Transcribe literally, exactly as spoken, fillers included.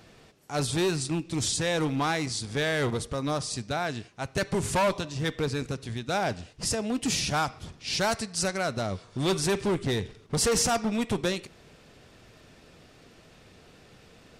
às vezes não trouxeram mais verbas para a nossa cidade, até por falta de representatividade, isso é muito chato, chato e desagradável. Vou dizer por quê. Vocês sabem muito bem que